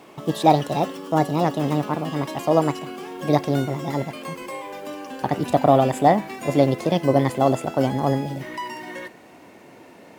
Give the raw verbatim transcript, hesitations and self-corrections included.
Yetishlaring kerak. Platina yoki undan yuqori bo'lgan matchlar, solo matchlar juda qiyin bo'ladi albatta. Faqat ikkita qurol olasizlar, o'zlaringizga kerak bo'lgan narsalar olasizlar, qolganini olmaydi.